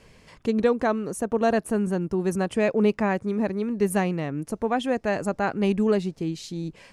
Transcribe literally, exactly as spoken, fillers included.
Kingdom Come se podle recenzentů vyznačuje unikátním herním designem. Co považujete za ta nejdůležitější